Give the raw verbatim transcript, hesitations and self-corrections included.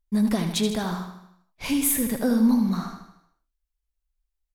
能感知到黑色的噩梦吗？